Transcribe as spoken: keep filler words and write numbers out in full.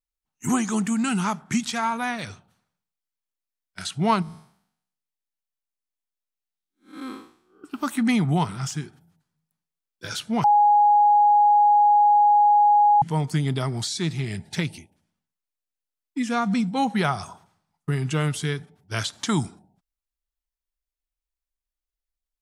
You ain't gonna do nothing. I'll beat y'all ass. That's one. What the fuck you mean one? I said, that's one. Keep on thinking that I'm gonna sit here and take it. He said, I'll beat both of y'all. Friend Germ said, that's two.